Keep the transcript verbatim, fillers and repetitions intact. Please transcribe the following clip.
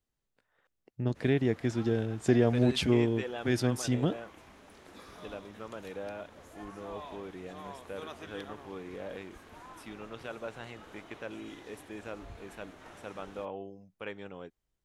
No creería que eso ya sería Pero es que mucho de la peso misma encima. manera, de la misma manera, uno podría no estar, o sea, uno podría, eh, si uno no salva a esa gente, ¿qué tal esté sal- eh, sal- salvando a un premio Nobel?